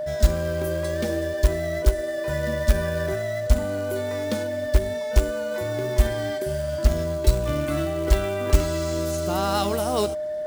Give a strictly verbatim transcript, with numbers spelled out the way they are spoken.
สาวเล่า